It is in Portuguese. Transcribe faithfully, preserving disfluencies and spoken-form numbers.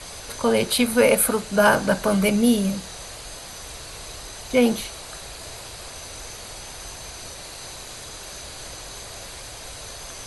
coletivo é fruto da, da pandemia? Gente,